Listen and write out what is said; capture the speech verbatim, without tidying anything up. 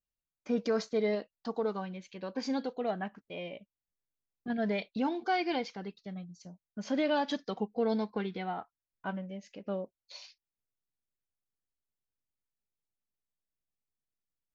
提供してるところが多いんですけど、私のところはなくて、なのでよんかいぐらいしかできてないんですよ。それがちょっと心残りではあるんですけど、